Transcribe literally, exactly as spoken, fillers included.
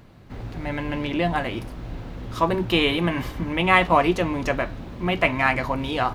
ทำไมมันมันมีเรื่องอะไรอีกเขาเป็นเกย์ที่มันมันไม่ง่ายพอที่จะมึงจะแบบไม่แต่งงานกับคนนี้เหรอ